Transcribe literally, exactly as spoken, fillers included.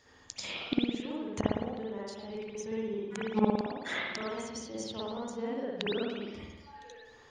Il joue notamment deux matchs avec les Oilers d'Edmonton dans l'Association mondiale de hockey.